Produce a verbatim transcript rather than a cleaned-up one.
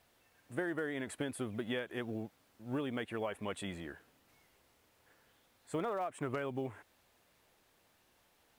very, very inexpensive, but yet it will really make your life much easier. So another option available